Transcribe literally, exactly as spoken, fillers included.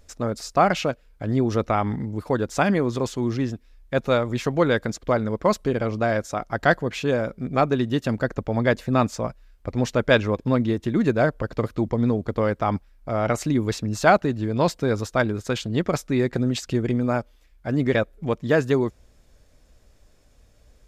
становятся старше, они уже там выходят сами в взрослую жизнь. Это еще более концептуальный вопрос перерождается. А как вообще, надо ли детям как-то помогать финансово? Потому что, опять же, вот многие эти люди, да, про которых ты упомянул, которые там э, росли в восьмидесятые, девяностые, застали достаточно непростые экономические времена, они говорят, вот я сделаю